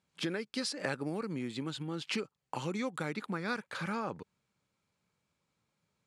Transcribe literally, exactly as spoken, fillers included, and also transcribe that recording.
چنئی کس ایگمور میوزیمس منٛز چھ آڈیو گائیڈک معیار خراب۔